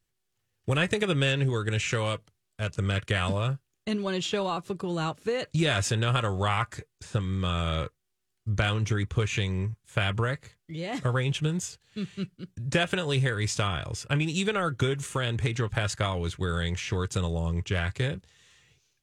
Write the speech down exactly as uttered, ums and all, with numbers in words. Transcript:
When I think of the men who are going to show up at the Met Gala and want to show off a cool outfit, yes, and know how to rock some uh, boundary pushing fabric yeah. arrangements, definitely Harry Styles. I mean, even our good friend Pedro Pascal was wearing shorts and a long jacket.